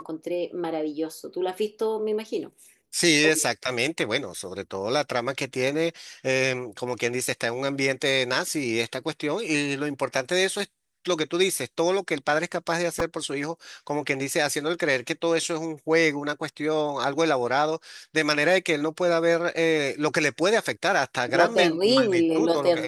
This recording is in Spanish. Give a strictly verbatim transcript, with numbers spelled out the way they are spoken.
encontré maravilloso. ¿Tú la has visto, me imagino? Sí, exactamente. Bueno, sobre todo la trama que tiene, em, como quien dice, está en un ambiente nazi esta cuestión, y lo importante de eso es lo que tú dices, todo lo que el padre es capaz de hacer por su hijo, como quien dice, haciéndole creer que todo eso es un juego, una cuestión, algo elaborado, de manera de que él no pueda ver eh, lo que le puede afectar hasta Lo gran men- terrible, magnitud, lo todo lo que...